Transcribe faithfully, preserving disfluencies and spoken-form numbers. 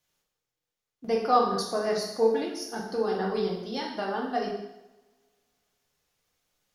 De com els poders públics actuen avui en dia davant la dictadura.